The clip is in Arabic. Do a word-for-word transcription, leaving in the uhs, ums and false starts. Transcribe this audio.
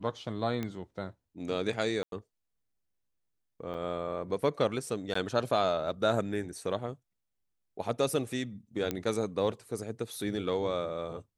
برودكشن لاينز وبتاع. ده دي حقيقة. بفكر لسه يعني مش عارف ابداها منين الصراحة. وحتى اصلا في يعني كذا دورت في كذا حتة في الصين اللي هو